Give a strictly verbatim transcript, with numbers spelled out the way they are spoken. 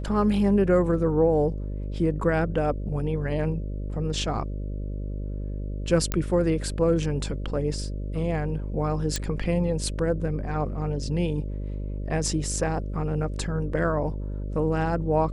Tom handed over the roll he had grabbed up when he ran from the shop. Just before the explosion took place, and while his companion spread them out on his knee, as he sat on an upturned barrel, the lad walked